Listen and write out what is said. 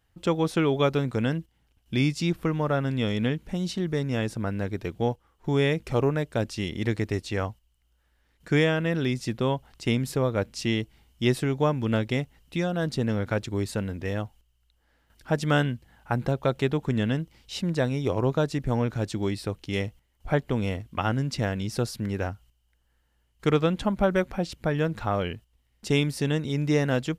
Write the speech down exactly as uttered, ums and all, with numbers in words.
저곳을 오가던 그는 리지 풀머라는 여인을 펜실베니아에서 만나게 되고 후에 결혼에까지 이르게 되지요. 그의 아내 리지도 제임스와 같이 예술과 문학에 뛰어난 재능을 가지고 있었는데요. 하지만 안타깝게도 그녀는 심장에 여러 가지 병을 가지고 있었기에 활동에 많은 제한이 있었습니다. 그러던 천팔백팔십팔 년 가을, 제임스는 인디애나주